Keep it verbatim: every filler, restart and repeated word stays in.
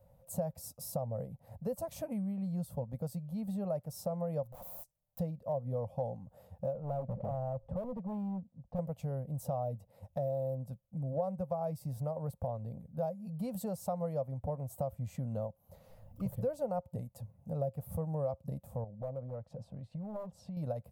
text summary. That's actually really useful because it gives you like a summary of state of your home, uh, like uh, twenty degree temperature inside and one device is not responding. That it gives you a summary of important stuff you should know. If okay. there's an update, like a firmware update for one of your accessories, you will see like